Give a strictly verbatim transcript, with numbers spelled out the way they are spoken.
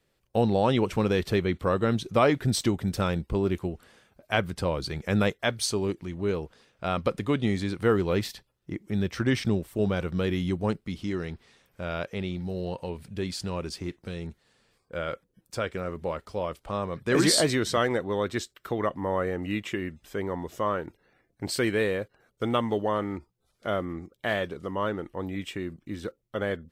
online, you watch one of their T V programs, they can still contain political advertising, and they absolutely will. Uh, but the good news is, at very least, in the traditional format of media, you won't be hearing uh, any more of Dee Snider's hit being uh, taken over by Clive Palmer. There as, is... you, as you were saying that, Will, I just called up my um, YouTube thing on my phone and see there the number one um, ad at the moment on YouTube is an ad